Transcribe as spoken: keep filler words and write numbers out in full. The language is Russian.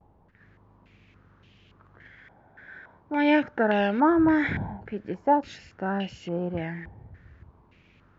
моя вторая мама пятьдесят шестая серия.